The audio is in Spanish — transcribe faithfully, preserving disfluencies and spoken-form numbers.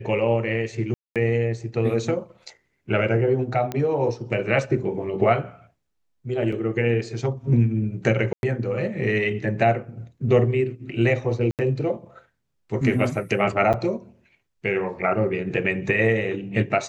colores y luces y todo sí. eso, la verdad que había un cambio súper drástico, con lo cual, mira, yo creo que es eso, mm, te recomiendo, ¿eh? Eh, intentar dormir lejos del centro, porque es Uh-huh. bastante más barato, pero claro, evidentemente el, el pasillo